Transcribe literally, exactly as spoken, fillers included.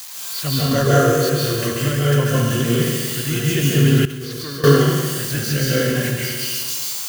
Some birds will give you commonly, but each individual squirrel has its own entrance.